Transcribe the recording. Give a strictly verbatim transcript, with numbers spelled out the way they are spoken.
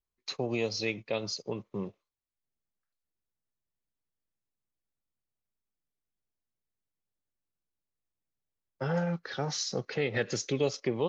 Victoriasee ganz unten. Ah, krass, okay. Hättest du das gewusst?